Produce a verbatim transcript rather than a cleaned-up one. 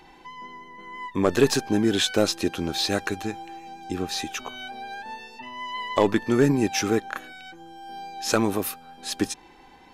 Мъдрецът намира щастието навсякъде и във всичко. А обикновеният човек само в специалност